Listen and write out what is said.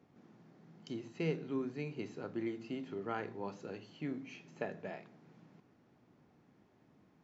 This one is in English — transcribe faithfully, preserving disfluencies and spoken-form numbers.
he said losing his ability to write was a huge setback